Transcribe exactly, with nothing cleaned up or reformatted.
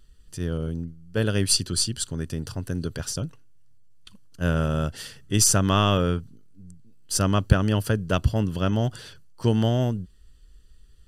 C'était une belle réussite aussi, parce qu'on était une trentaine de personnes. Euh, et ça m'a, euh, ça m'a permis en fait d'apprendre vraiment comment